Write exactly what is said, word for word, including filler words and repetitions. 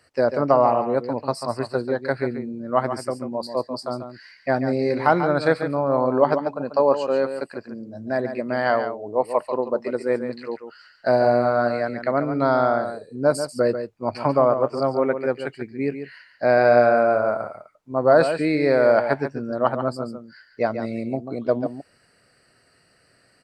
تعتمد على العربيات المخصصة، مفيش تشجيع كافي إن الواحد يستخدم المواصلات مثلًا. يعني الحل أنا شايف إنه الواحد ممكن يطوّر شوية في فكرة إن النقل الجماعي ويوفّر طرق بديلة زي المترو. آآ يعني كمان آه، الناس بقت معتمدة على العربيات زي ما باقول لك كده بشكل كبير. آآ ما بقاش في آه، حتّة إن الواحد مثلًا يعني ممكن ده